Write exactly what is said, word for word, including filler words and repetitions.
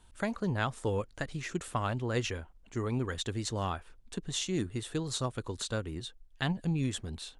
Franklin now thought that he should find leisure during the rest of his life to pursue his philosophical studies and amusements.